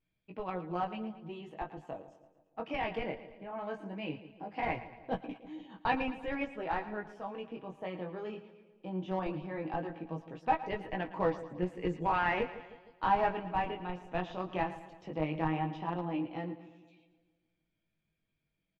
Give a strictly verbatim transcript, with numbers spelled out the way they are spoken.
People are loving these episodes. Okay, I get it. You don't want to listen to me. Okay. I mean, seriously, I've heard so many people say they're really enjoying hearing other people's perspectives. And of course, this is why I have invited my special guest today, Diane Chatelain. And